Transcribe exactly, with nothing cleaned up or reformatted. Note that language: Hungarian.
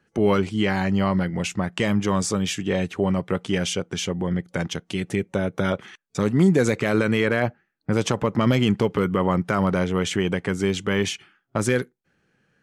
Paul hiánya, meg most már Cam Johnson is ugye egy hónapra kiesett, és abból még talán csak két hét telt el. Szóval, hogy mindezek ellenére ez a csapat már megint top ötben van támadásban és védekezésben, és azért